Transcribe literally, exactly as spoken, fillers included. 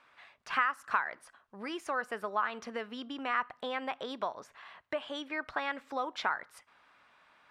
Task cards, resources aligned to the V B map and the A B L S, behavior plan flowcharts,